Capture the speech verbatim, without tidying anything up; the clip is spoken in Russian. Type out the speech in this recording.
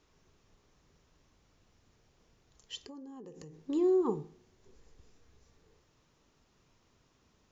что надо то мяу